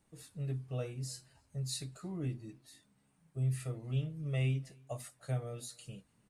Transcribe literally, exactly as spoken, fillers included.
in the place and secured it with a ring made of camel skin.